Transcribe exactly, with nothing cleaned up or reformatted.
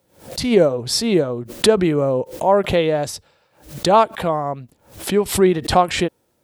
T O C O W O R K S dot com. Feel free to talk shit